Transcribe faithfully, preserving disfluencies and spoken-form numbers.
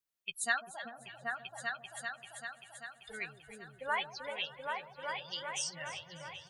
It sounds, it sounds, it sounds, it sounds, it sounds, it sounds, it sounds, three, three, the lights, right, the lights, right, right, right, right.